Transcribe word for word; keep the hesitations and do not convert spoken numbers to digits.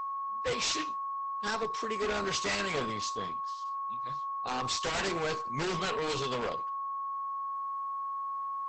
they should have a pretty good understanding of these things. Okay. Um, starting with movement rules of the road.